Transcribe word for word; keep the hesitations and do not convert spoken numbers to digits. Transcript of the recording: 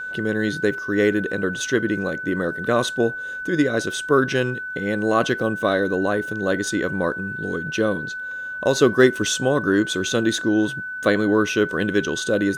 documentaries they've created and are distributing, like The American Gospel, Through the Eyes of Spurgeon, and Logic on Fire, The Life and Legacy of Martin Lloyd-Jones. Also great for small groups or Sunday schools, family worship, or individual study is